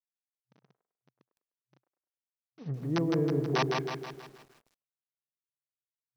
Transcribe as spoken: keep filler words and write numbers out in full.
Белая любовь.